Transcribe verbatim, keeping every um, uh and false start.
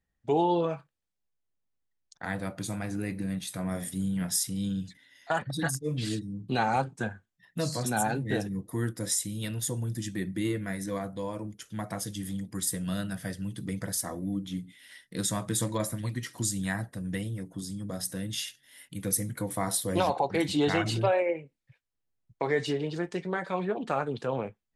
Boa. Ah, então uma pessoa mais elegante, toma vinho assim. Posso dizer mesmo. Nada. Não, posso dizer Nada. mesmo. Eu curto assim. Eu não sou muito de beber, mas eu adoro tipo uma taça de vinho por semana. Faz muito bem pra saúde. Eu sou uma pessoa que gosta muito de cozinhar também. Eu cozinho bastante. Então sempre que eu faço aí Não, qualquer dia a gente casa. vai. Qualquer dia a gente vai ter que marcar um jantar, então, é.